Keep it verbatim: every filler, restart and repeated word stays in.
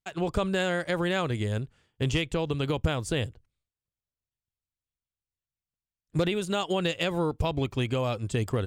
and we'll come there every now and again. And Jake told them to go pound sand. But he was not one to ever publicly go out and take credit.